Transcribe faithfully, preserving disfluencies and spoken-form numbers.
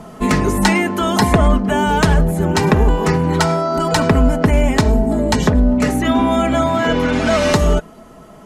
Eu sinto saudades, amor. Nunca prometemos que esse amor não é pra nós.